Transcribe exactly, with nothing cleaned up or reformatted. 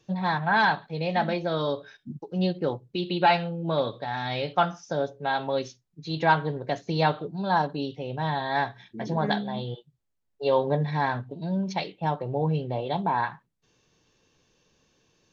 ngân hàng á, thế nên là bây giờ cũng như kiểu pê pê Bank mở cái concert mà mời G-Dragon và cả xê e o cũng là vì thế mà. Nói chung là dạo Ừ. này nhiều ngân hàng cũng chạy theo cái mô hình đấy lắm bà.